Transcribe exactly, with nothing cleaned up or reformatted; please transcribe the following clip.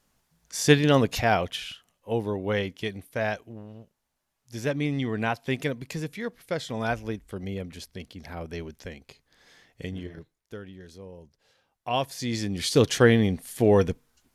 Sitting on the couch, overweight, getting fat, w- does that mean you were not thinking? Because if you're a professional athlete, for me, I'm just thinking how they would think. And you're thirty years old. Off season, you're still training for the